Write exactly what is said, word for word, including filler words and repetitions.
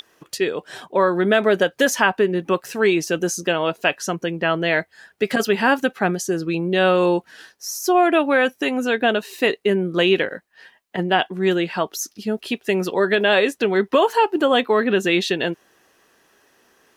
too, or remember that this happened in book three, so this is going to affect something down there. Because we have the premises, we know sort of where things are going to fit in later. And that really helps, you know, keep things organized. And we both happen to like organization. And